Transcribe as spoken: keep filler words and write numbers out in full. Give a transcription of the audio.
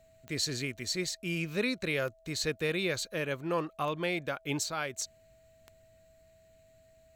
της συζήτησης η ιδρύτρια της εταιρείας ερευνών Almeida Insights,